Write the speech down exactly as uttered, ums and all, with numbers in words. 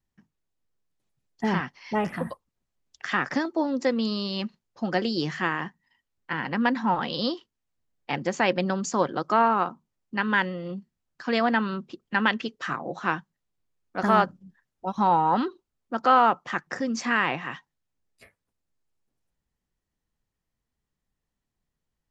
อ่าค่ะได้ค่ะอุปค่ะเครื่องปรุงจะมีผงกะหรี่ค่ะอ่าน้ำมันหอยแอมจะใส่เป็นนมสดแล้วก็น้ำมันเขาเรียกว่าน้ำพริกน้ำมันพริกเผาค่ะแล้วก็อ่าหัวหอมแล้วก็ผักขึ้นฉ่ายค่ะ